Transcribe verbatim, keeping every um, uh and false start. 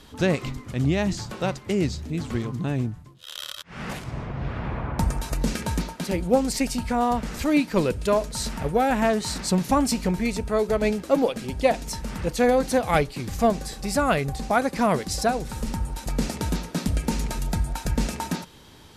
Dick. And yes, that is his real name. Take one city car, three coloured dots, a warehouse, some fancy computer programming, and what do you get? The Toyota I Q font, designed by the car itself.